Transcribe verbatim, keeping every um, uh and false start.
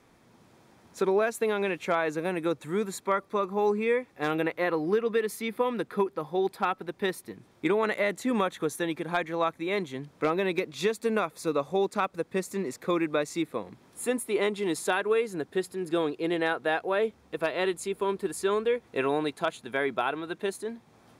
So the last thing I'm going to try is I'm going to go through the spark plug hole here, and I'm going to add a little bit of seafoam to coat the whole top of the piston. You don't want to add too much because then you could hydrolock the engine, but I'm going to get just enough so the whole top of the piston is coated by seafoam. Since the engine is sideways and the piston's going in and out that way, if I added seafoam to the cylinder, it'll only touch the very bottom of the piston.